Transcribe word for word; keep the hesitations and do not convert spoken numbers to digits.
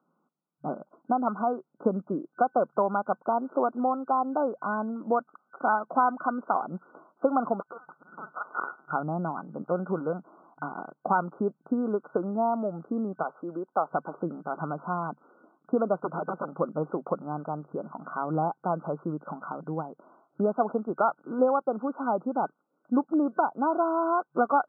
เออนั่นทำให้เคนจิก็เติบโตมากับการสวดมนต์การได้อ่านบทความคำสอนซึ่งมันคงเขาแน่นอนเป็นต้นทุนเรื่องอ่าความคิดที่ลึกซึ้งแง่มุมที่มีต่อชีวิตต่อสรรพสิ่งต่อธรรมชาติที่มันจะสุดท้ายจะส่งผลไปสู่ผลงานการเขียนของเขาและการใช้ชีวิตของเขาด้วยมิยาซาโอะเคนจิก็เรียกว่าเป็นผู้ชายที่แบบนุบนิบอะน่ารักแล้วก็